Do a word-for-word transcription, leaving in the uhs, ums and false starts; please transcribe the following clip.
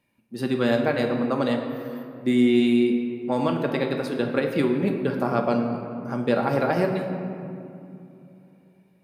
Bisa dibayangkan ya teman-teman ya, di momen ketika kita sudah preview, ini udah tahapan hampir akhir-akhir nih.